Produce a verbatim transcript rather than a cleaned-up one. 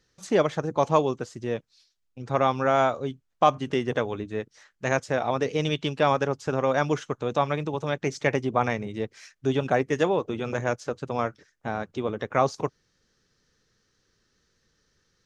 আবার সাথে কথাও বলতেছি যে ধরো আমরা ওই পাবজিতেই যেটা বলি যে দেখা যাচ্ছে আমাদের এনিমি টিমকে আমাদের হচ্ছে ধরো অ্যাম্বুশ করতে হবে, তো আমরা কিন্তু প্রথমে একটা স্ট্র্যাটেজি বানাই নি যে দুইজন গাড়িতে যাব, দুইজন দেখা যাচ্ছে হচ্ছে তোমার আহ, কি বলে এটা ক্রাউস